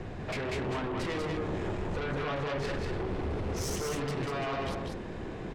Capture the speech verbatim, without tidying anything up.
Church one two, third project, slated to drop